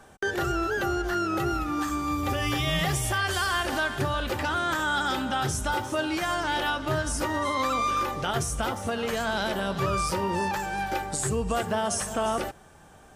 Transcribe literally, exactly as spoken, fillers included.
داستا فلیارا بزو داستا فلیارا بزو زوبا داستا